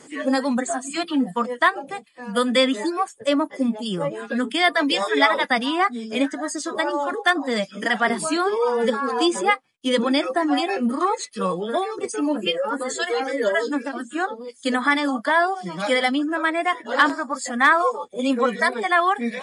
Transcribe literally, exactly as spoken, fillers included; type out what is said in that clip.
una conversación importante donde dijimos hemos cumplido. Nos queda también una larga tarea en este proceso tan importante de reparación, de justicia y de poner también rostro, hombres y mujeres, profesores y profesoras de nuestra región que nos han educado, que de la misma manera han proporcionado una importante labor